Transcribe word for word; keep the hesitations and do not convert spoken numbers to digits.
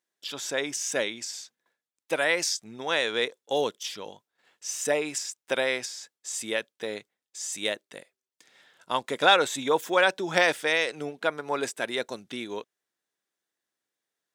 ocho seis seis, tres nueve ocho, seis tres siete siete. Aunque claro, si yo fuera tu jefe, nunca me molestaría contigo.